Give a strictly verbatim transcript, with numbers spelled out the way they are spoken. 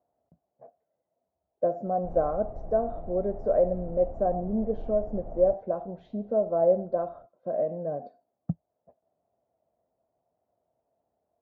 Das Mansarddach wurde zu einem Mezzaningeschoss mit sehr flachem Schieferwalmdach verändert.